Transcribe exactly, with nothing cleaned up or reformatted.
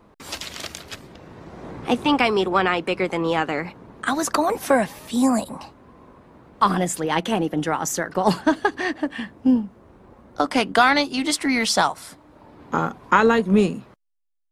I think I made one eye bigger than the other. I was going for a feeling. Honestly, I can't even draw a circle. Okay, Garnet, you just drew yourself. Uh, I like me.